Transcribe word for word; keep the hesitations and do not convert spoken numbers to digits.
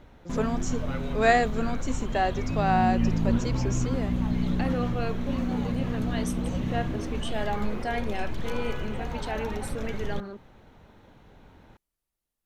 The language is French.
Volontiers. Ouais, volontiers si tu as deux trois deux trois tips aussi, heu. Alors, heu, pour les randonnées, vraiment, elles sont super parce que tu es à la montagne et après, une fois que tu arrives au sommet de la montagne